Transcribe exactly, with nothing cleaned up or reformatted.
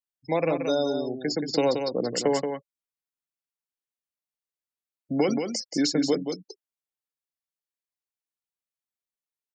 اتمرن ده وكسب بطولات ولا مش هو؟ بولت يوسف بولت